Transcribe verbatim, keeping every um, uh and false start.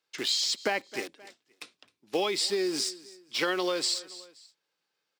respected voices, journalists,